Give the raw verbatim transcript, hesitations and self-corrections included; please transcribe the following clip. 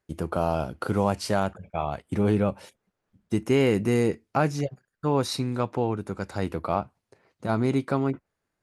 とか、クロアチアとか、いろいろ行ってて、で、アジアとシンガポールとかタイとか、で、アメリカも行っ